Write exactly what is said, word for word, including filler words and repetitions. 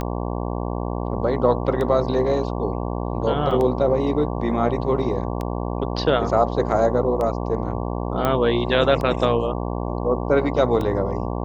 तो भाई डॉक्टर के पास ले गए इसको। डॉक्टर हाँ बोलता है भाई ये कोई बीमारी थोड़ी है, अच्छा। हिसाब से खाया करो रास्ते में। हाँ भाई ज्यादा खाता होगा। डॉक्टर भी क्या बोलेगा भाई।